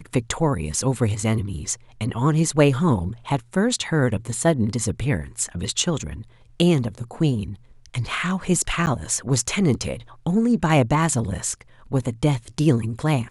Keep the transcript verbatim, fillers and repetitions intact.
victorious over his enemies, and on his way home had first heard of the sudden disappearance of his children and of the queen, and how his palace was tenanted only by a basilisk with a death-dealing plant.